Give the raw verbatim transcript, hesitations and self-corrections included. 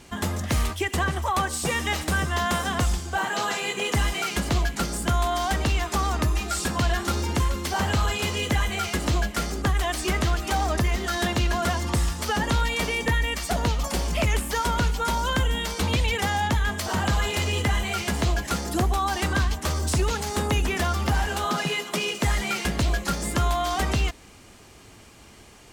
که تنها عاشقت منم، برای دیدن تو ثانیه ها رو میشمارم، برای دیدن تو من از یه دنیا دل میبرم، برای دیدن تو هزار بار میمیرم، برای دیدن تو دوباره من جون میگیرم، برای دیدن تو ثانیه.